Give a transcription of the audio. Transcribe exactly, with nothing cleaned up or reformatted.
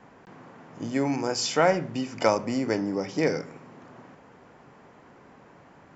YOU must Try Beef Galbi when YOU Are here